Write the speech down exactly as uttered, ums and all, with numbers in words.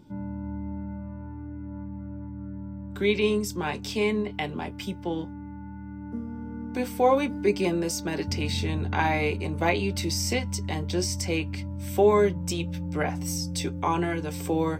Greetings, my kin and my people. Before we begin this meditation, I invite you to sit and just take four deep breaths to honor the four